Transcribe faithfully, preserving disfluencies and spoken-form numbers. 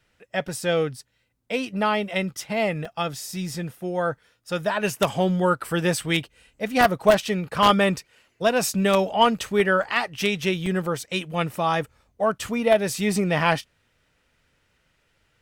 episodes eight, nine, and ten of season four. So that is the homework for this week. If you have a question, comment, let us know on Twitter at J J Universe eight one five or tweet at us using the hashtag